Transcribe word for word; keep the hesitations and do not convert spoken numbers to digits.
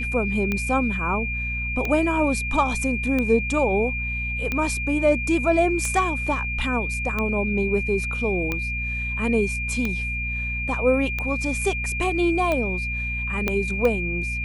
from him somehow, but when I was passing through the door, it must be the devil himself that pounced down on me with his claws, and his teeth, that were equal to sixpenny nails, and his wings,